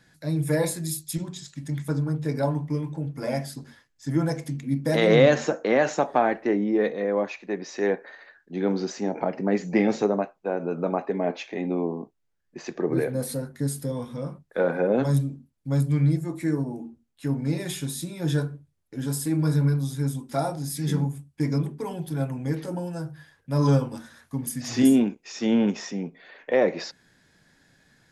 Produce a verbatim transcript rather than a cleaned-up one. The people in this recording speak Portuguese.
a inversa de Stilts, que tem que fazer uma integral no plano complexo. Você viu, né? Que ele pega é um... essa, essa parte aí, é, eu acho que deve ser, digamos assim, a parte mais densa da, da, da matemática aí no, desse problema. Nessa questão, uhum. Uhum. Mas, mas no nível que eu, que eu mexo, assim, eu já, eu já sei mais ou menos os resultados, assim, já vou pegando pronto, né? Não meto a mão na, na lama, como se diz. Sim, sim, sim. É, isso